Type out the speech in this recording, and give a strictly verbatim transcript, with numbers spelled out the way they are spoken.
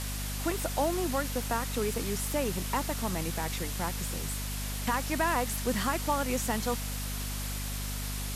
Quince only works with factories that use safe and ethical manufacturing practices. Pack your bags with high-quality essentials